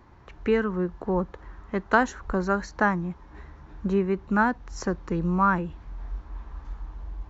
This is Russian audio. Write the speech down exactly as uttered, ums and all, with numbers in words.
первый год этаж в казахстане девятнадцатый май